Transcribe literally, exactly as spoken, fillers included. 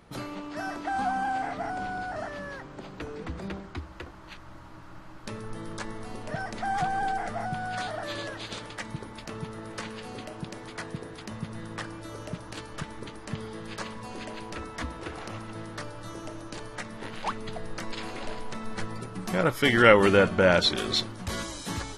Gotta figure out where that bass is.